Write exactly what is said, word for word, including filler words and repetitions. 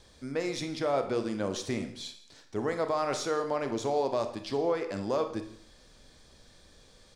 Amazing job building those teams. The Ring of Honor ceremony was all about the joy and love that